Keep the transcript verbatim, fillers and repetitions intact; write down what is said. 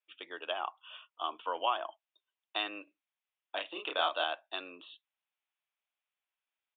figured it out um, for a while. And I think about that, and